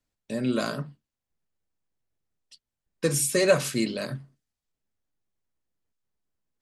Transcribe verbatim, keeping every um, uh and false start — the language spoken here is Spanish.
en la tercera fila